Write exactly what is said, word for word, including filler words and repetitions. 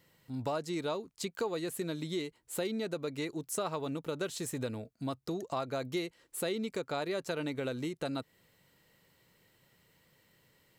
ಬಾಜಿ ರಾವ್ ಚಿಕ್ಕ ವಯಸ್ಸಿನಲ್ಲಿಯೇ ಸೈನ್ಯದ ಬಗ್ಗೆ ಉತ್ಸಾಹವನ್ನು ಪ್ರದರ್ಶಿಸಿದನು ಮತ್ತು ಆಗಾಗ್ಗೆ ಸೈನಿಕ ಕಾರ್ಯಾಚರಣೆಗಳಲ್ಲಿ ತನ್ನ